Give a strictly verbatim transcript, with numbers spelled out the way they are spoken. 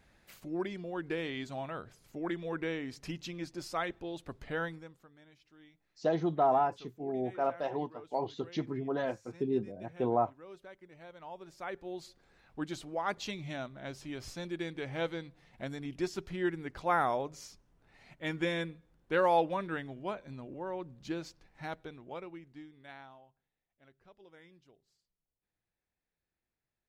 forty more days on earth, forty more days teaching his disciples, preparing them for ministry. Se ajudar lá, tipo, o cara pergunta qual o seu tipo de mulher preferida, é aquele lá. He rose back into heaven. All the disciples were just watching him as he ascended into heaven, and then he disappeared in the clouds, and then they're all wondering, what in the world just happened? What do we do now? And a couple of angels